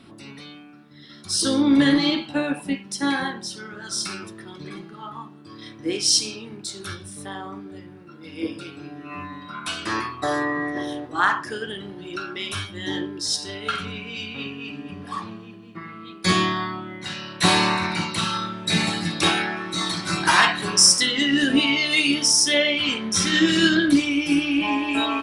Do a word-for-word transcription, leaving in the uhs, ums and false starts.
So many perfect times for us have come and gone, they seem to have found their way. Why couldn't we make them stay? I can still hear you saying to me,